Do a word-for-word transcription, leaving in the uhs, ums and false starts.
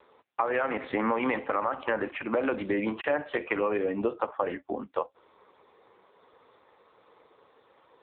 Aveva messo in movimento la macchina del cervello di De Vincenzi e che lo aveva indotto a fare il punto.